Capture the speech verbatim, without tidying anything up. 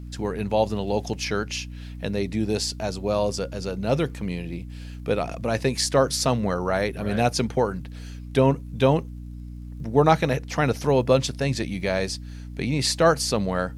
who are involved in a local church, and they do this as well as a, as another community. But uh, but I think start somewhere, right? I right. mean, that's important. Don't don't. We're not going to try to throw a bunch of things at you guys, but you need to start somewhere